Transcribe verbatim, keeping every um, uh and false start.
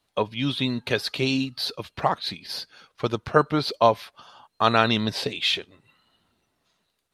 of using cascades of proxies for the purpose of anonymization.